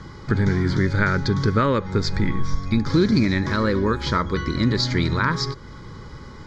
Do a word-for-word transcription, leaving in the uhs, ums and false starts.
opportunities we've had to develop this piece, including in an L A workshop with the industry last